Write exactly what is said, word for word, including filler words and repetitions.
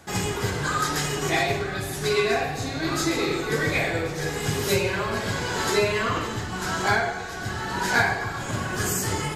Okay, we're going to speed it up. Two and two. Here we go. Down, down, up, up.